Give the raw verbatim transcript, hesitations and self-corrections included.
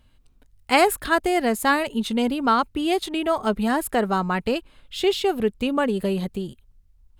S ખાતે રસાયણ ઇજનેરીમાં પીએચડીનો અભ્યાસ કરવા માટે શિષ્યવૃત્તિ મળી ગઈ હતી.